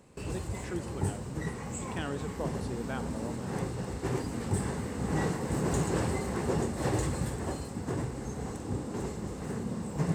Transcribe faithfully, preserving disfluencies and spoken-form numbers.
But if the truth were known, she carries a prophecy about her on her head.